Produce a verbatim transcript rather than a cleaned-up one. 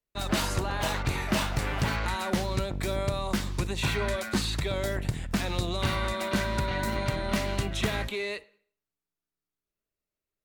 Slack. I want a girl with a short skirt and a long jacket.